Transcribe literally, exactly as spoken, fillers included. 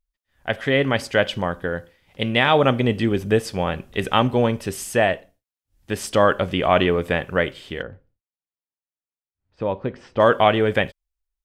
I've created my stretch marker. And now what I'm going to do with this one is I'm going to set the start of the audio event right here. So I'll click Start Audio Event.